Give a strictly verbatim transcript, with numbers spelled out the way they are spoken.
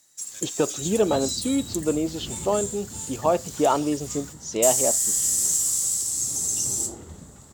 Ich gratuliere meinen südsudanesischen Freunden, die heute hier anwesend sind, sehr herzlich.